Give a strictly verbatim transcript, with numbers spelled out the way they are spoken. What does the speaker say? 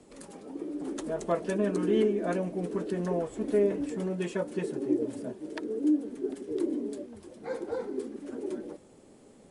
Iar partenerul ei are un concurs nouă sute și unul de șapte sute.